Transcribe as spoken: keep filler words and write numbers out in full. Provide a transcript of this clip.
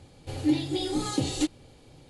Make me want